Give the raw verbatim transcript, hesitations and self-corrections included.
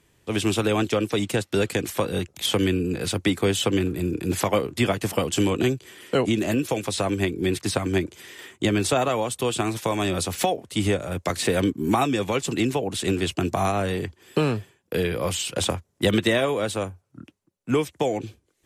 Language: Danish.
Og hvis man så laver en John fra Ikast, bedre kendt for, øh, som en, altså B K S, som en, en, en forrøv, direkte frøv til mund, ikke? I en anden form for sammenhæng, menneskelig sammenhæng, jamen så er der jo også store chancer for, at man jo altså får de her bakterier meget mere voldsomt indvortes, end hvis man bare øh, mm. øh, også, altså, jamen det er jo altså luftbåren